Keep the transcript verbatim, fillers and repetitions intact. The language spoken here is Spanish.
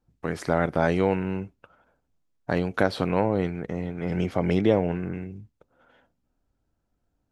Pues la verdad hay un, hay un caso, ¿no? En, en, en mi familia, un,